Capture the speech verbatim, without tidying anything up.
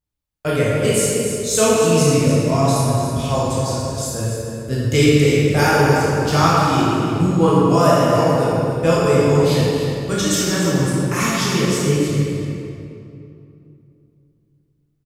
Again, it's so easy to get lost into the politics of this, the the day-to-day battles and jockeying and who won what and all the beltway bullshit. But just remember what's actually at stake here.